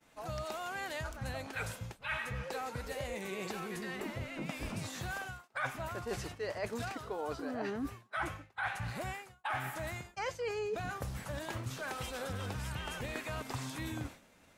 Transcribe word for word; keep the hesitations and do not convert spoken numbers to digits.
Het is echt goed gekozen. Mm-hmm. Is-ie!